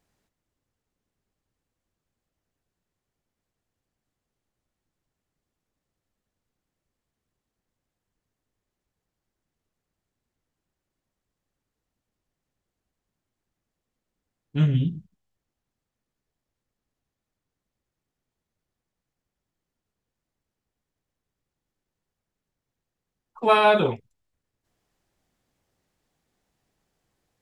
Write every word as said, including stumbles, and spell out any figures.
Uhum. Claro.